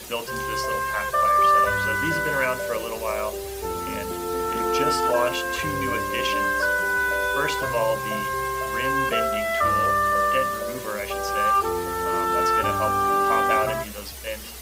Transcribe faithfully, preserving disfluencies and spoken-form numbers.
built into this little pacifier setup. So these have been around for a little while, and they've just launched two new additions. First of all, the rim bending tool, or dent remover I should say, um, that's going to help pop out any of those bent